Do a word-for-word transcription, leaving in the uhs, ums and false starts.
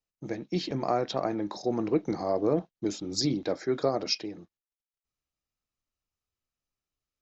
Wenn ich im Alter einen krummen Rücken habe, müssen Sie dafür geradestehen.